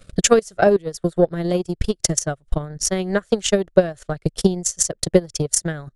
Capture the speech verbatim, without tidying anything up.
The choice of odours was what my lady piqued herself upon, saying nothing showed birth like a keen susceptibility of smell.